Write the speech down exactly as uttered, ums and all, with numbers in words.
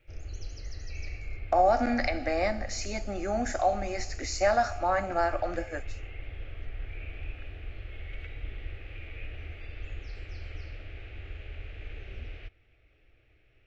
Alden en bern sieten jûns almeast gesellich mei-inoar om de hut.